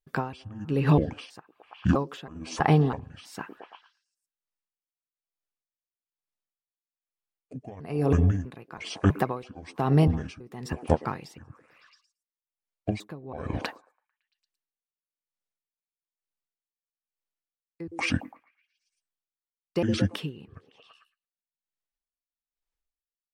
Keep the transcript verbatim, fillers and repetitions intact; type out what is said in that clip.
lihossa, oksassa, englannissa. Kukaan ei ole niin rikas, että voisi ostaa menneisyytensä takaisin. Oscar Wilde. Yksi. David Keane.